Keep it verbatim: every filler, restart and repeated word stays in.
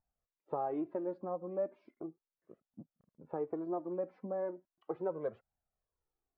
Θα ήθελες να δουλέψουμε... Θα ήθελες να δουλέψουμε... Όχι να δουλέψουμε.